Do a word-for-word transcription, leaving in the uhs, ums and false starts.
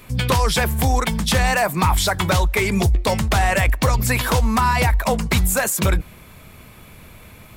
To, že furt čerev, má však velký mutopérek, pro psycho má jak opice smrt.